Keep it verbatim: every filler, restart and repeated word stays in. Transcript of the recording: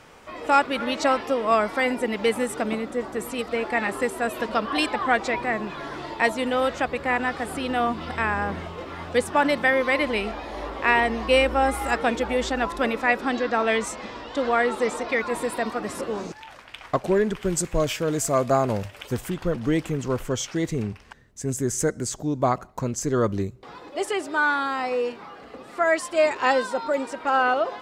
Thought we'd reach out to our friends in the business community to see if they can assist us to complete the project. And as you know, Tropicana Casino uh, responded very readily and gave us a contribution of twenty-five hundred dollars towards the security system for the school. According to Principal Shirley Saldano, the frequent break-ins were frustrating since they set the school back considerably. This is my first day as a principal.